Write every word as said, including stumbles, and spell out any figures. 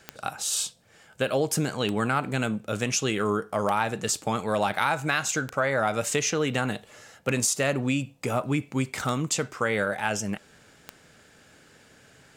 us. That ultimately we're not going to eventually ar- arrive at this point where like, I've mastered prayer, I've officially done it. But instead we go, we we come to prayer as an